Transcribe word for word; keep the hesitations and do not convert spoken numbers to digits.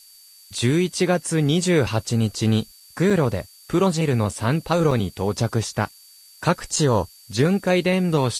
じゅういちがつにじゅうはちにちに空路でプロジルのサンパウロに到着した。各地を巡回電動し